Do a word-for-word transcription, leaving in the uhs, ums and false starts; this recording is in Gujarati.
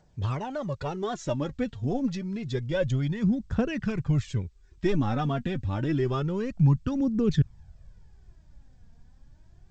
ભાડાના મકાનમાં સમર્પિત હોમ જિમની જગ્યા જોઈને હું ખરેખર ખુશ છું. તે મારા માટે ભાડે લેવાનો એક મોટો મુદ્દો છે.